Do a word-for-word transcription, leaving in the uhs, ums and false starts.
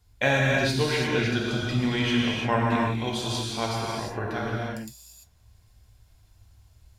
And distortion is the continuation of marking also surpassed the proper time.